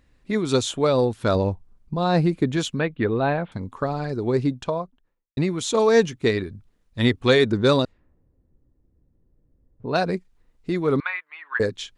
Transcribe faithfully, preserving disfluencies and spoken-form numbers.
He was a swell fellow. My, he could just make you laugh and cry the way he'd talk, and he was so educated, and he played the villain. Laddie, he would have made me rich.